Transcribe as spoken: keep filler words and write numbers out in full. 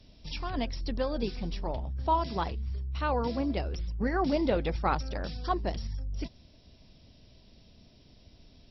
electronic stability control, fog lights, power windows, rear window defroster, compass,